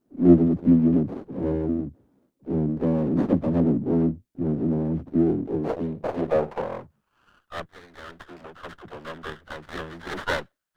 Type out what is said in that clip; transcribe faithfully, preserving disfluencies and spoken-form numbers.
moving into new units, um, and uh, stuff I haven't really, you know, in the last year or so about uh, operating down to a more comfortable number of, you know, it's that